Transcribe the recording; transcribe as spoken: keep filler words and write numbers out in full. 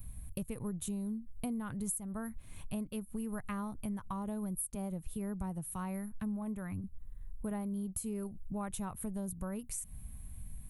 if it were June and not December, and if we were out in the auto instead of here by the fire, I'm wondering, would I need to watch out for those brakes?